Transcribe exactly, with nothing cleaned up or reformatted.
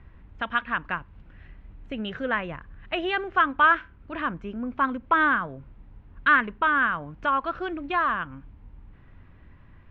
สักพักถามกลับสิ่งนี้คืออะไรอ่ะไอ้เฮียมึงฟังปะกูถามจริงมึงฟังหรือเปล่าอ่านหรือเปล่าจอก็ขึ้นทุกอย่าง